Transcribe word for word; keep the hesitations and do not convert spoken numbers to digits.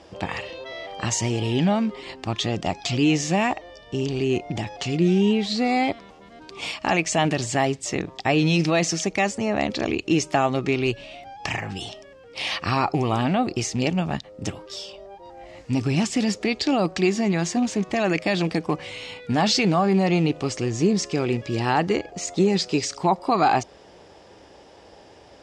par. A sa Irinom počeo da kliza ili da kliže. Aleksandar Zajcev, a i njih dvoje su se kasnije venčali i stalno bili prvi, a Ulanov i Smirnova drugi. Nego ja se raspričala o klizanju, a samo sam htjela da kažem kako naši novinari ni posle zimske olimpijade, skijaških skokova,